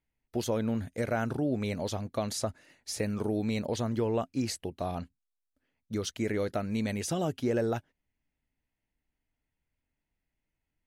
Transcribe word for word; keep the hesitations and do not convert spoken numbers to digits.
Pusoinnun erään ruumiin osan kanssa sen ruumiin osan, jolla istutaan. Jos kirjoitan nimeni salakielellä,